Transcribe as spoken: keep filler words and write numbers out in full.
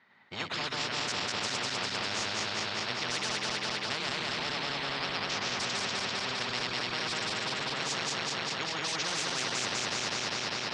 You call that